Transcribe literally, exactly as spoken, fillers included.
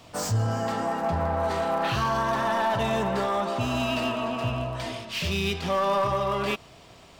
春の日一人